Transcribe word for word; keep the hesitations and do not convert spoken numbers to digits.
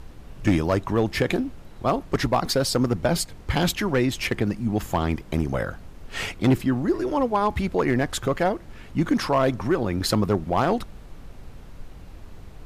Do you like grilled chicken? Well, ButcherBox has some of the best pasture-raised chicken that you will find anywhere. And if you really want to wow people at your next cookout, you can try grilling some of their wild